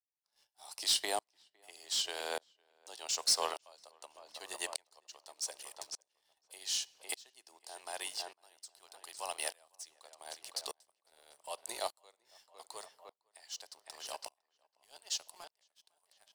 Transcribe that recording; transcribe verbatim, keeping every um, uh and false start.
a kisfiam, és nagyon sokszor altattam, úgyhogy egyébként kapcsoltam zenét. És, és egy idő után már így nagyon cuki voltam, hogy valamilyen reakciókat már ki tudott adni, akkor, akkor este tudtam, hogy apa jön, és akkor már